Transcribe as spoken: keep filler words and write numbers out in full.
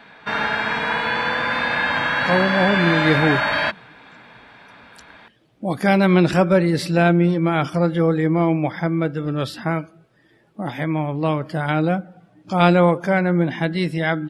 قومه من اليهود. وكان من خبر إسلامه ما أخرجه الإمام محمد بن إسحاق رحمه الله تعالى قال: وكان من حديث عبد